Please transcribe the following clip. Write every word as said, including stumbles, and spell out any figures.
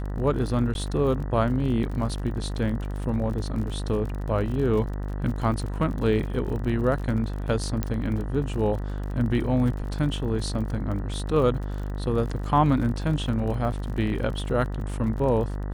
What is understood by me must be distinct from what is understood by you, and consequently it will be reckoned as something individual and be only potentially something understood, so that the common intention will have to be abstracted from both